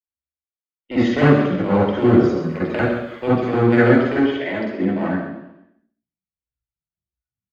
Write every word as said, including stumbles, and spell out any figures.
He strove to develop tourism, protect cultural heritage, and the environment.